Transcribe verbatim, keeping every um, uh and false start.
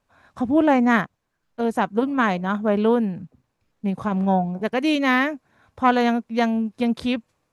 เขาพูดอะไรน่ะเออศัพท์รุ่นใหม่เนาะวัยรุ่นมีความงงแต่ก็ดีนะพอเรายังยังยังคีป